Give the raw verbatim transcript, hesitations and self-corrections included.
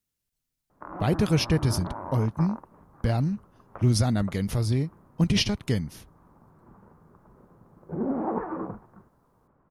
Weitere Städte sind Olten, Bern, Lausanne am Genfersee und die Stadt Genf.